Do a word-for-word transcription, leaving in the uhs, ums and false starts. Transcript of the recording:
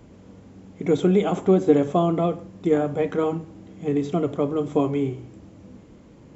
it was only afterwards that I found out their background and it's not a problem for me